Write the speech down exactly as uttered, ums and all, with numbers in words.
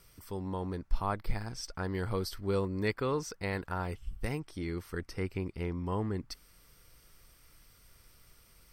Full Moment Podcast. I'm your host, Will Nichols, and I thank you for taking a moment